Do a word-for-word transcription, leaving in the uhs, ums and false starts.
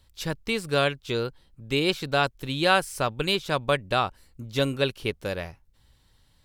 छत्तीसगढ़ च देश दा त्रीया सभनें शा बड्डा जंगल खेतर ऐ।